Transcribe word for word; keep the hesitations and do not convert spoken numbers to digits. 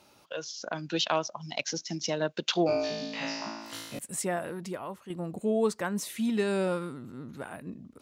ist ähm, durchaus auch eine existenzielle Bedrohung. Jetzt ist ja die Aufregung groß, ganz viele